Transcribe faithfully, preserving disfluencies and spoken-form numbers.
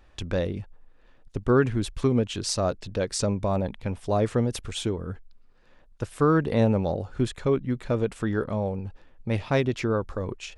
to bay. The bird whose plumage is sought to deck some bonnet can fly from its pursuer. The furred animal, whose coat you covet for your own, may hide at your approach.